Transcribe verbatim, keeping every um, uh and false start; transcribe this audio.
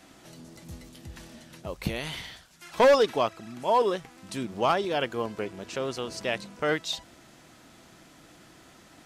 Okay. Holy guacamole! Dude, why you gotta go and break my Chozo statue perch?